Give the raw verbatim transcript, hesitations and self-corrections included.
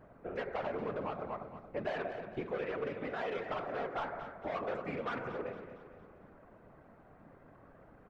ഘടകം കൊണ്ട് മാത്രമാണ്. എന്തായാലും ഈ കൊലയെ പിണറായിയെ കാത്തു നിൽക്കാൻ കോൺഗ്രസ് തീരുമാനിച്ചതോടെ